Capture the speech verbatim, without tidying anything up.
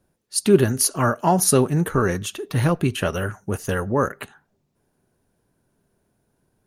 Students are also encouraged to help each other with their work.